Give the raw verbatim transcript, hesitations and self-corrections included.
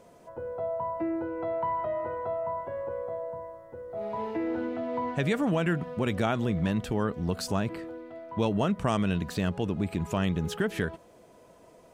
Have you ever wondered what a godly mentor looks like? Well, one prominent example that we can find in Scripture